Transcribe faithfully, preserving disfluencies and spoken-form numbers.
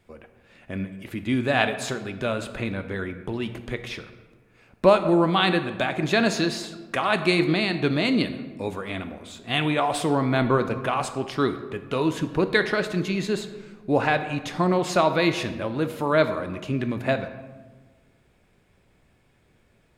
And if you do that, it certainly does paint a very bleak picture. But we're reminded that back in Genesis, God gave man dominion over animals. And we also remember the gospel truth that those who put their trust in Jesus will have eternal salvation. They'll live forever in the kingdom of heaven.